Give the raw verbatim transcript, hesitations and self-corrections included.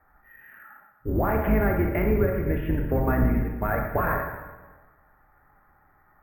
Why can't I get any recognition for my music? Why? Why?